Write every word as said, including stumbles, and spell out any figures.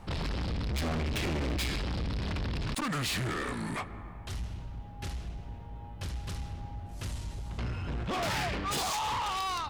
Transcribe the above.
Johnny Cage. Finish him!